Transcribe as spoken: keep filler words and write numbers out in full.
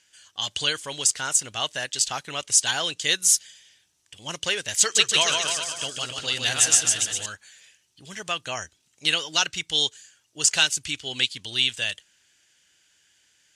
uh, player from Wisconsin about that, just talking about the style, and kids don't want to play with that. Certainly, Certainly guards, guards don't, don't want to play in that system anymore. You wonder about guard. You know, a lot of people, Wisconsin people, make you believe that